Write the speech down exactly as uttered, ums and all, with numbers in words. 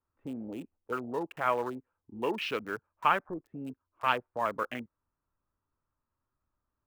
team weight. They're low calorie, low sugar, high protein, high fiber, and